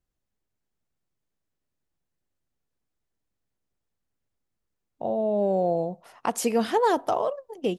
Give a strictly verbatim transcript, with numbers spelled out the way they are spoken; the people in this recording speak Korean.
어, 아, 지금 하나 떠오르는 게